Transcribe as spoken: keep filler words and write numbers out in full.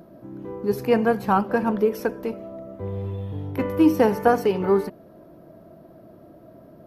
जिसके अंदर झांक कर हम देख सकते कितनी सहजता से इमरोज